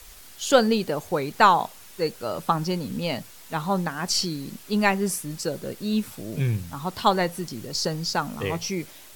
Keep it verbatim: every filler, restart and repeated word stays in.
顺利的回到这个房间里面，然后拿起应该是死者的衣服、嗯、然后套在自己的身上，然后去